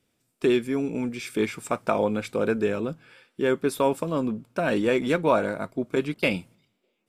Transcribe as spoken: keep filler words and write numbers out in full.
teve um, um desfecho fatal na história dela. E aí o pessoal falando, tá, e, aí- e agora? A culpa é de quem?